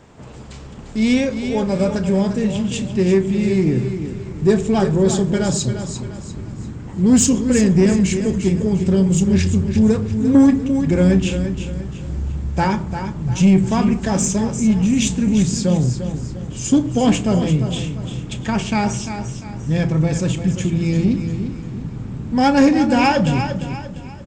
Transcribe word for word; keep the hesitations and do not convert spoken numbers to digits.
E na data de ontem a gente teve, deflagrou essa operação. Nos surpreendemos porque encontramos uma estrutura muito grande, tá? De fabricação e distribuição, supostamente, de cachaça, né? Através dessas pitulinhas aí, mas na realidade